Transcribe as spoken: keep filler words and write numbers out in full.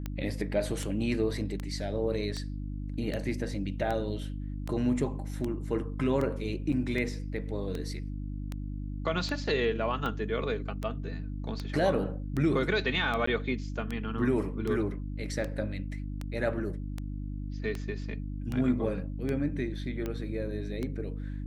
en este caso sonidos, sintetizadores, y artistas invitados, con mucho folclore eh, inglés, te puedo decir. ¿Conoces eh, la banda anterior del cantante? ¿Cómo se llama? Claro, Blur. Porque creo que tenía varios hits también, ¿o no? Blur, Blur, Blur, exactamente. Era Blur. Sí, sí, sí. Muy bueno. Obviamente sí, yo lo seguía desde ahí, pero